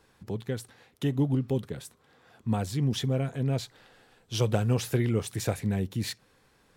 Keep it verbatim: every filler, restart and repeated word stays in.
Podcast και Google Podcast. Μαζί μου σήμερα ένας ζωντανός θρύλος της αθηναϊκής